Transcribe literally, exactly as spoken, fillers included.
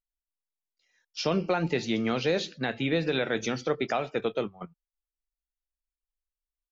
Són plantes llenyoses natives de les regions tropicals de tot el món.